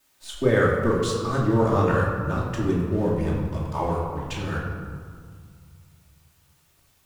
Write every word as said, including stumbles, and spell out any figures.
Swear first on your honor not to inform him of our return.